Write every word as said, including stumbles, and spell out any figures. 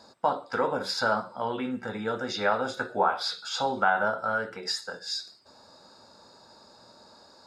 Pot trobar-se en l'interior de geodes de quars, soldada a aquestes.